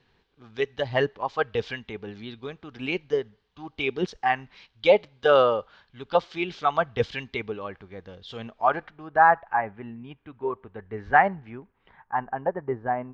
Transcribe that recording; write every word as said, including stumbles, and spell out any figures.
with the help of a different table. We're going to relate the two tables and get the lookup field from a different table altogether. So in order to do that, I will need to go to the design view, and under the design